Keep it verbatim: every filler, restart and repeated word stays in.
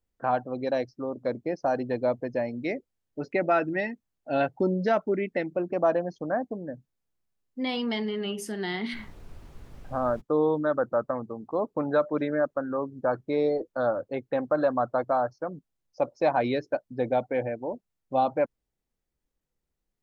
घाट वगैरह एक्सप्लोर करके सारी जगह पे जाएंगे। उसके बाद में अ, कुंजापुरी टेम्पल के बारे में सुना है तुमने? नहीं, मैंने नहीं सुना है। हाँ तो मैं बताता हूँ तुमको। कुंजापुरी में अपन लोग जाके अ, एक टेम्पल है माता का आश्रम, सबसे हाईएस्ट जगह पे है वो। वहाँ पे